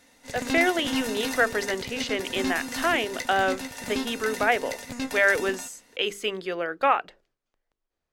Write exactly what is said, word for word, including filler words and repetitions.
a fairly unique representation in that time of the Hebrew Bible, where it was a singular God.